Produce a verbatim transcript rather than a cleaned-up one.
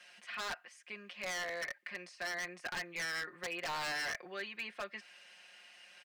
top skincare concerns on your radar, will you be focused